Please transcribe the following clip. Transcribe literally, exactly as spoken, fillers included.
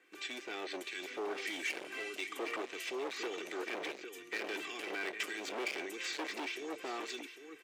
two thousand ten Ford Fusion, equipped with a four-cylinder engine and an automatic transmission with sixty-four thousand